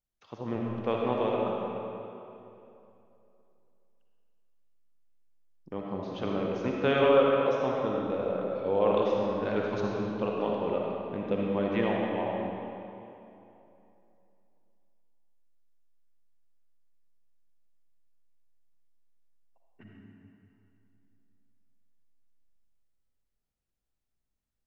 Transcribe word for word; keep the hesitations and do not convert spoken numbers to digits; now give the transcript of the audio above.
تخاطب منه بثلاث نقط ولا لا؟ يوم خمستاشر مايو. بس انت ايه رأيك اصلا في ال- الحوار اصلا ان الاهلي اتخصم منه ثلاث نقط او لا؟ انت من مؤيدين او من معارضين؟